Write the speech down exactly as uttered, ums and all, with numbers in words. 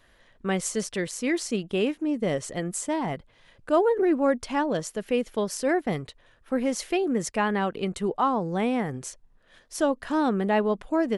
My sister Circe gave me this and said, 'Go and reward Talus the faithful servant, for his fame is gone out into all lands. So come, and I will pour this